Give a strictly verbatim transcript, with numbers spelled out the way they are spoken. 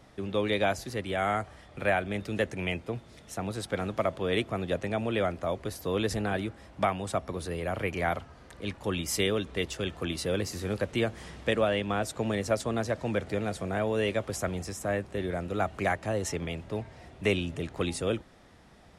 Un doble gasto y sería realmente un detrimento. Estamos esperando para poder, y cuando ya tengamos levantado pues todo el escenario, vamos a proceder a arreglar el coliseo, el techo del coliseo de la institución educativa, pero además, como en esa zona se ha convertido en la zona de bodega, pues también se está deteriorando la placa de cemento del, del coliseo del